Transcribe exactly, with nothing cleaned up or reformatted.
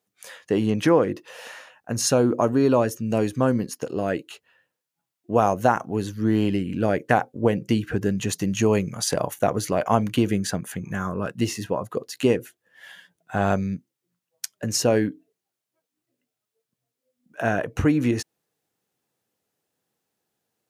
that he enjoyed. And so I realized in those moments that, like, wow, that was really, like, that went deeper than just enjoying myself. That was like, I'm giving something now, like, this is what I've got to give. Um, and so uh, previous